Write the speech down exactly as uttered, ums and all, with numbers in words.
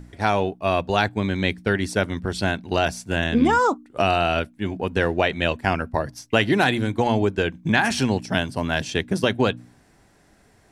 how uh, black women make thirty-seven percent less than no. uh, their white male counterparts. Like, you're not even going with the national trends on that shit. Because, like, what?